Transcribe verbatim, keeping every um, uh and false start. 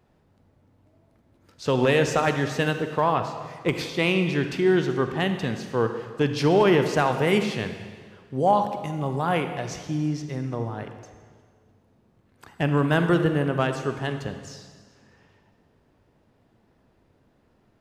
So lay aside your sin at the cross. Exchange your tears of repentance for the joy of salvation. Walk in the light as He's in the light. And remember the Ninevites' repentance.